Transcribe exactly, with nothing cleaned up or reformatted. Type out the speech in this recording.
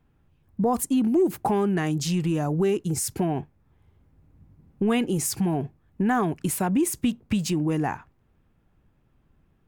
but e move come Nigeria where e spawn. When e small, now e sabi speak pidgin wella.